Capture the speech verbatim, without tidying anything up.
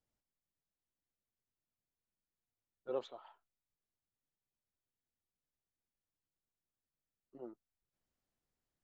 كده صح. مم.